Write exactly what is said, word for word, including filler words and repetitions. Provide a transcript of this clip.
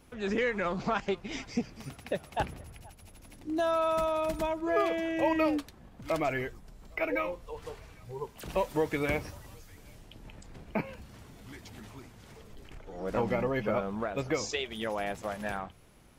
I'm just hearing them like. No, my ring! Oh no! I'm out of here. Gotta go! Oh, oh, oh. Oh, broke his ass. Oh, gotta rape out. Um, Let's go. Saving your ass right now.